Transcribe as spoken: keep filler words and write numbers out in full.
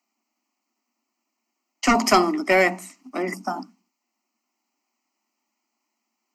Çok tanıdık, evet. O yüzden.